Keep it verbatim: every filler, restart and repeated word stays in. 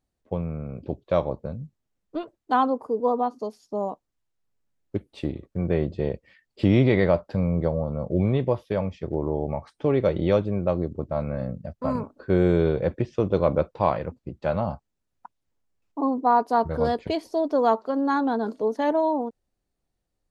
본 독자거든. 응? 나도 그거 봤었어. 그치. 근데 이제 기기계계 같은 경우는 옴니버스 형식으로 막 스토리가 이어진다기보다는 약간 응. 그 에피소드가 몇 화 이렇게 있잖아. 어, 맞아. 그 그래가지고, 에피소드가 끝나면은 또 새로운